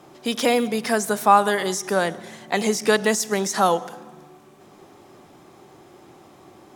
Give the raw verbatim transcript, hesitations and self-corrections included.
He came because the Father is good, and his goodness brings hope.